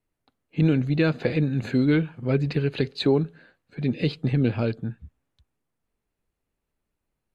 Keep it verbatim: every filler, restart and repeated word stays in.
Hin und wieder verenden Vögel, weil sie die Reflexion für den echten Himmel halten.